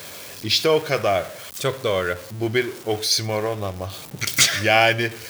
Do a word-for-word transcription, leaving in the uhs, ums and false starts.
İşte o kadar. Çok doğru. Bu bir oksimoron ama. Yani